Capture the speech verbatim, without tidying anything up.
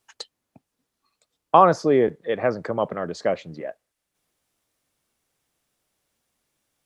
Honestly, it, it hasn't come up in our discussions yet.